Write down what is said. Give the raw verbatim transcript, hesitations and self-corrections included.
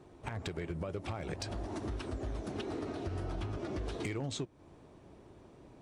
activated by the pilot. It also